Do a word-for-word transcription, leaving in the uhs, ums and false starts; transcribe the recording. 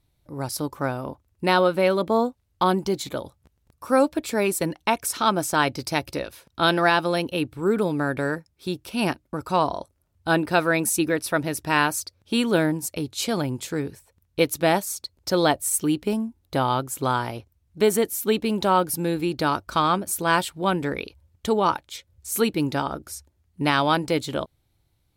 Russell Crowe. Now available on digital. Crowe portrays an ex-homicide detective, unraveling a brutal murder he can't recall. Uncovering secrets from his past, he learns a chilling truth. It's best to let sleeping dogs lie. Visit sleepingdogsmovie.com slash Wondery to watch Sleeping Dogs, now on digital.